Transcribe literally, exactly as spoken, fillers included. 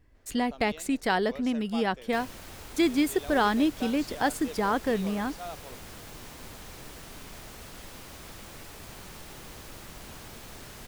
जिसलै टैक्सी चालक ने मिगी आखेआ जे जिस पुराने किले च अस जा करने आं,